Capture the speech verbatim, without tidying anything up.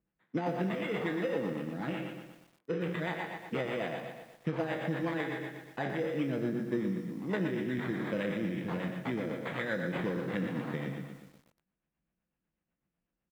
Now, the name is your middle name, right? Isn't it? Yeah, yeah. Because I, cause when I, I get, you know, the, the limited research that I do, because I do have a terribly short attention span.